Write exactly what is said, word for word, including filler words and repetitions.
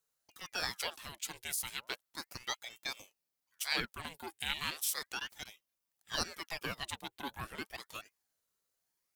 କିନ୍ତୁ ଏଜେଣ୍ଟ ହେଉଛନ୍ତି ସେହି ବ୍ୟକ୍ତି କିମ୍ବା କମ୍ପାନୀ ଯେଉଁ ଆପଣଙ୍କୁ ଏମେଲ୍ ସହିତ ଲେଖାଏ ୟାଙ୍କ କାଗଜପତ୍ର ଗହଳି କରିଥାଏ।